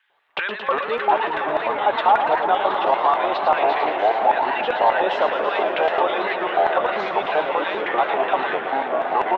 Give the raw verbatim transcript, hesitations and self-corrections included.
છાટ ઘટના પર સમાવેશ થાય છે વ્યક્તિગત સંબંધો